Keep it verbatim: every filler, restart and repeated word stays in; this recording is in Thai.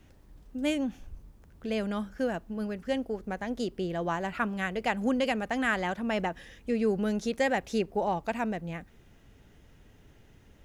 ไม่เร็วเนาะคือแบบมึงเป็นเพื่อนกูมาตั้งกี่ปีแล้ววะแล้วทำงานด้วยกันหุ้นด้วยกันมาตั้งนานแล้วทำไมแบบอยู่ๆมึงคิดจะแบบถีบกูออกก็ทำแบบเนี้ย